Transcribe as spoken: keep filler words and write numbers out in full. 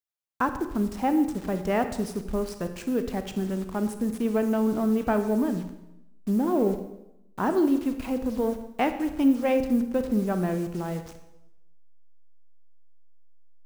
Art and contempt if I dared to suppose that true attachment and constancy were known only by women. No, I believe you capable everything great and good in your married lives.